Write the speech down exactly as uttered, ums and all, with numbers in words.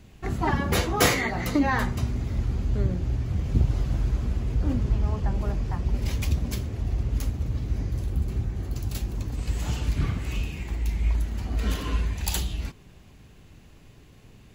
siya. Hmm. Inutang ko lang tako.